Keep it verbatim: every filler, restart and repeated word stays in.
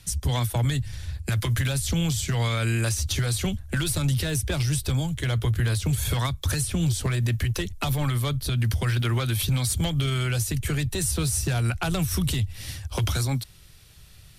pour informer la population sur la situation. Le syndicat espère justement que la population fera pression sur les députés avant le vote du projet de loi de financement de la sécurité sociale. Alain Fouquet représente